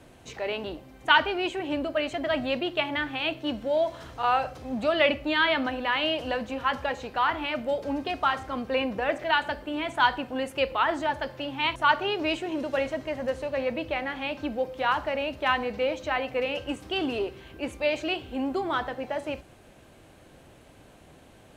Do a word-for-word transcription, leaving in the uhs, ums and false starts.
करेंगी। साथ ही विश्व हिंदू परिषद का ये भी कहना है कि वो जो लड़कियां या महिलाएं लव जिहाद का शिकार हैं वो उनके पास कंप्लेंट दर्ज करा सकती हैं, साथ ही पुलिस के पास जा सकती हैं। साथ ही विश्व हिंदू परिषद के सदस्यों का ये भी कहना है कि वो क्या करें, क्या निर्देश जारी करें, इसके लिए स्पेशली हिंदू माता पिता से